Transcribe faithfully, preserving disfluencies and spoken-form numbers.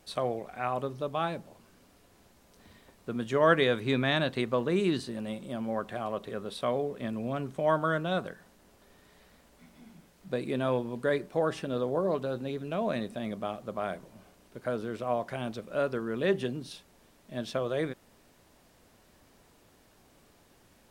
soul out of the Bible. The majority of humanity believes in the immortality of the soul in one form or another. But, you know, a great portion of the world doesn't even know anything about the Bible because there's all kinds of other religions, and so they've